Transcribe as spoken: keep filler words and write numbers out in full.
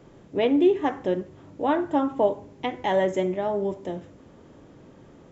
Wendy Hutton Wan Kam Fook and Alexander Wolters